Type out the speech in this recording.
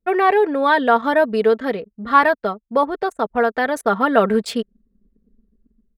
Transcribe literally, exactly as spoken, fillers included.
କରୋନାର ନୂଆ ଲହର ବିରୋଧରେ ଭାରତ ବହୁତ ସଫଳତାର ସହ ଲଢ଼ୁଛି ।